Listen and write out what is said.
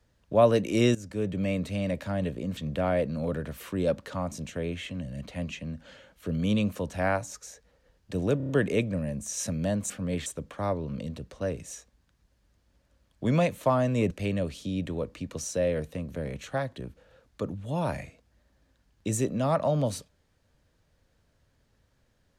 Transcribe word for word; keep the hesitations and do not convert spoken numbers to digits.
While it is good to maintain a kind of infant diet in order to free up concentration and attention for meaningful tasks, deliberate ignorance cements the problem into place. We might find they'd pay no heed to what people say or think very attractive, but why? Is it not almost